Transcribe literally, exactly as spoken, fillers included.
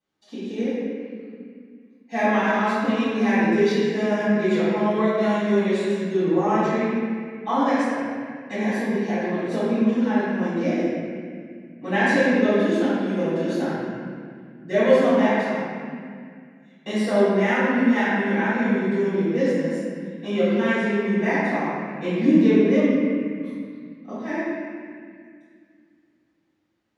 Kiki, have my house clean, have the dishes done, get your homework done, you and your sister do the laundry, all that stuff. And that's what we had to learn. So we knew how to go and get it. When I tell you to go do something, you go do something. There was no back talking. And so now when you have when you're out here and you're doing your business and your clients giving you back talk and you giving them, okay,